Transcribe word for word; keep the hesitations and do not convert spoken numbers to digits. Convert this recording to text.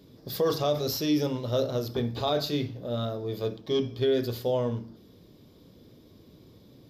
The first half of the season ha has been patchy. Uh, we've had good periods of form